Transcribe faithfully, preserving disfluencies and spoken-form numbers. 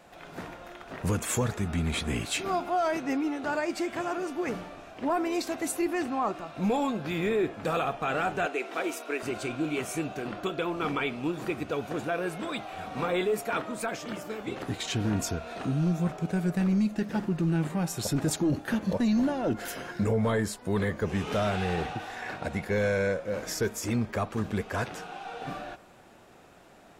Văd foarte bine și de aici. Oh, vai de mine, dar aici e ca la război. Oamenii ăștia te strivesc, nu alta. Mon Dieu, dar la parada de paisprezece iulie sunt întotdeauna mai mulți decât au fost la război. Mai ales că acum s-a și izbăvit. Excelență, nu vor putea vedea nimic de capul dumneavoastră. Sunteți cu un cap mai înalt. Nu mai spune, capitane. Adică să țin capul plecat?